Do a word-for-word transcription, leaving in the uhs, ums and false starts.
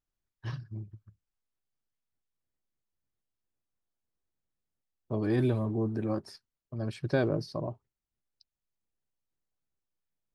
طب ايه اللي موجود دلوقتي؟ انا مش متابع الصراحة.